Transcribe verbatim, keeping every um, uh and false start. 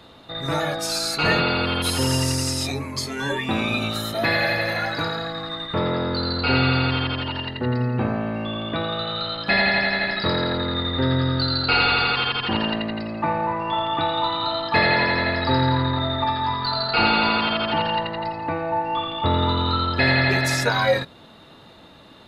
that slips into ether. It's silent.